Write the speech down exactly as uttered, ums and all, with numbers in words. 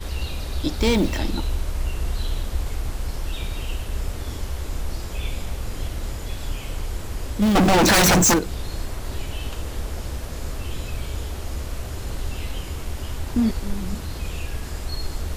いてみたいな。うん、もう大切。うんうん